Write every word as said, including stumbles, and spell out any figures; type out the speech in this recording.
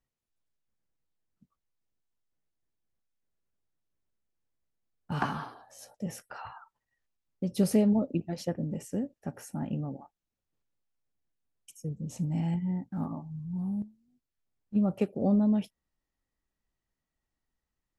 ああ、そうですか。で、女性もいらっしゃるんです。たくさん、今は。きついですね。ああ、今結構女の人、